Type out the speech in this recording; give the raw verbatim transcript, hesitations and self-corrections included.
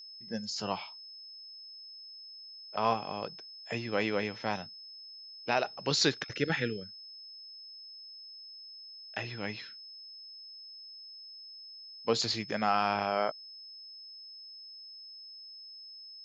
جدا الصراحه. اه اه د- ايوه ايوه ايوه فعلا. لا لا بص التركيبه حلوه. ايوه ايوه. بص يا سيدي انا.